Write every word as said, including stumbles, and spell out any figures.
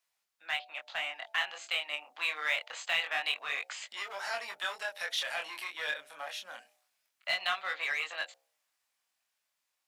making a plan, understanding where we're at, the state of our networks. Yeah, well, how do you build that picture? How do you get your information in? A number of areas, and it's